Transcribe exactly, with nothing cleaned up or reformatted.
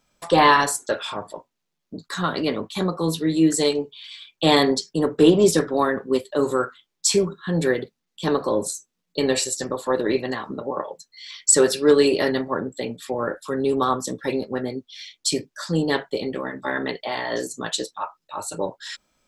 gas, the harmful, you know, chemicals we're using. And, you know, babies are born with over two hundred chemicals in their system before they're even out in the world. So it's really an important thing for, for new moms and pregnant women to clean up the indoor environment as much as po- possible.